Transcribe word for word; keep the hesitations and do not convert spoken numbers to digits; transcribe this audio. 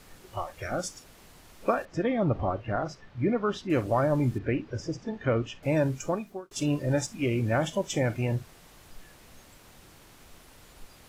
podcast. But today on the podcast, University of Wyoming debate assistant coach and twenty fourteen N S D A national champion